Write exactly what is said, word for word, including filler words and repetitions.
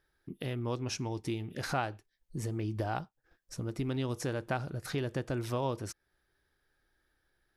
מאוד משמעותיים. אחד, זה מידע. זאת אומרת, אם אני רוצה להתחיל לתת הלוואות, אז